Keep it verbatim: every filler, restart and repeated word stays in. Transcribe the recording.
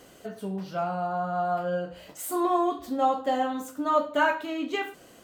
sercu żal, smutno tęskno takiej dziew...